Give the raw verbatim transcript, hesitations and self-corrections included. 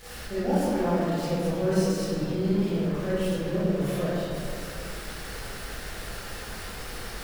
It wasn't hard to take the horses to the inn and approach the building afoot.